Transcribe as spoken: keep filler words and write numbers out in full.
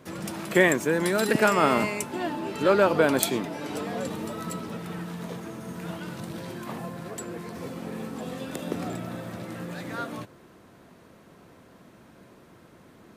כן, זה מיועד לכמה, לא להרבה אנשים.